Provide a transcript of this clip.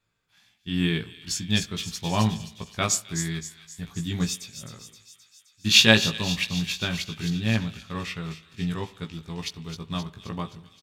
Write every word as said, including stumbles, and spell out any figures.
И присоединяюсь к вашим словам, подкаст и необходимость вещать о том, что мы читаем, что применяем, это хорошая тренировка для того, чтобы этот навык отрабатывать.